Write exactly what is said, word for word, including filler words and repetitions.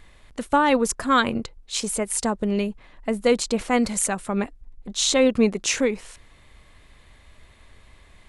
"The fire was kind," she said stubbornly, as though to defend herself from it. "It showed me the truth."